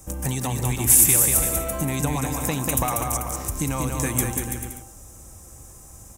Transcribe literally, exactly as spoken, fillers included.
and you don't really feel it. You know, you don't want to think about, you know, the, you,